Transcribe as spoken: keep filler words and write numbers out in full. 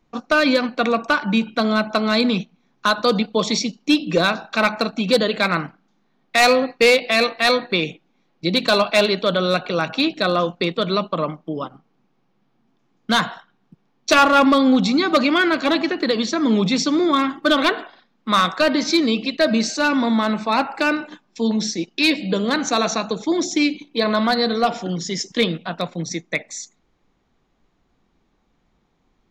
serta yang terletak di tengah-tengah ini, atau di posisi tiga, karakter tiga dari kanan. L, P, L, L, P. Jadi kalau L itu adalah laki-laki, kalau P itu adalah perempuan. Nah, cara mengujinya bagaimana? Karena kita tidak bisa menguji semua, benar kan? Maka di sini kita bisa memanfaatkan fungsi if dengan salah satu fungsi yang namanya adalah fungsi string atau fungsi teks.